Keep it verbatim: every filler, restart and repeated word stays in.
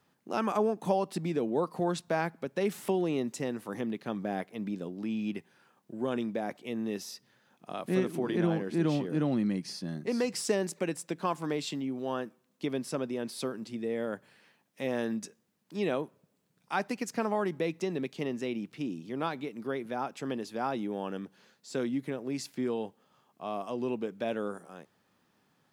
I won't call it to be the workhorse back, but they fully intend for him to come back and be the lead running back in this uh, for it, the 49ers it, it, this year. It only makes sense. It makes sense, but it's the confirmation you want given some of the uncertainty there. And, you know, I think it's kind of already baked into McKinnon's A D P. You're not getting great, val- tremendous value on him, so you can at least feel uh, a little bit better. Uh,